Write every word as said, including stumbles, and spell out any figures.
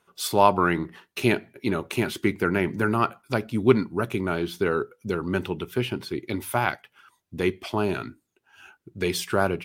slobbering, can't, you know, can't speak their name. They're not like, you wouldn't recognize their, their mental deficiency. In fact, they plan, they strategize,